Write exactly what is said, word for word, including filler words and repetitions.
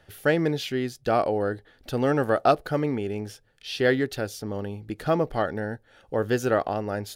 frame ministries dot org to learn of our upcoming meetings, share your testimony, become a partner, or visit our online store.